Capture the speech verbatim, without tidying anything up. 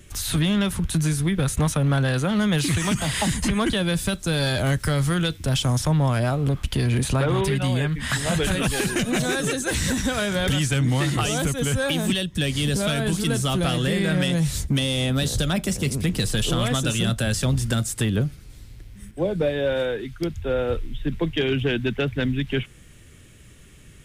Tu te souviens, là, faut que tu dises oui, parce que sinon ça va être malaisant, là, mais c'est moi, c'est moi qui avais fait euh, un cover là, de ta chanson Montréal, puis que j'ai slide ben, mon T D M. Oui, non, ben, ouais, c'est ça. Ouais, ben, please, aime-moi. Ah, ouais, s'il te plaît. Il voulait le plugger, là, ça fait ouais, un bout qu'il nous en parlait, là, mais, mais, mais justement, qu'est-ce qui explique ce changement ouais, d'orientation, ça. D'identité-là? Ouais, ben, euh, écoute, euh, c'est pas que je déteste la musique que je